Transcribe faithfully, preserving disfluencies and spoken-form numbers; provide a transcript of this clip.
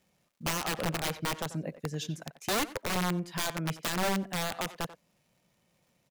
war auch im Bereich Mergers and Acquisitions aktiv und habe mich dann äh, auf das